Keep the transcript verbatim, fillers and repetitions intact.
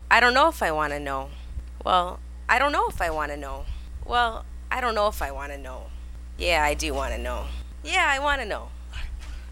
I don't know if I want to know. Well, I don't know if I want to know. Well, I don't know if I want to know. Yeah, I do want to know. Yeah, I want to know.